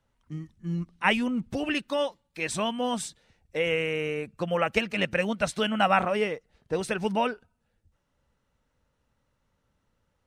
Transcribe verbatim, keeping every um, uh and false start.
hay un público que somos eh, como aquel que le preguntas tú en una barra, oye, ¿te gusta el fútbol?